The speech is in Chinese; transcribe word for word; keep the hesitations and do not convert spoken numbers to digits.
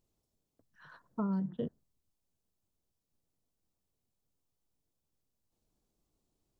啊，这